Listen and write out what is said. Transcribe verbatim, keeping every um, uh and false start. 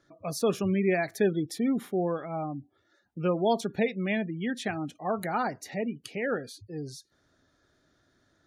a social media activity too for um, the Walter Payton Man of the Year Challenge. Our guy, Teddy Karras, is